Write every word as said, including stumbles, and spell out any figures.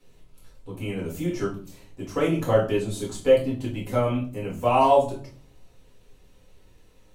Looking into the future, the trading card business is expected to become an evolved